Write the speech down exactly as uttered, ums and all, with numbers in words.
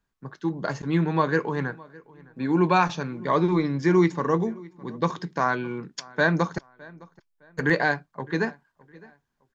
مكتوب اساميهم هما غرقوا هنا. بيقولوا بقى عشان بيقعدوا ينزلوا يتفرجوا، والضغط بتاع ال- فاهم، ضغط الرئة او كده،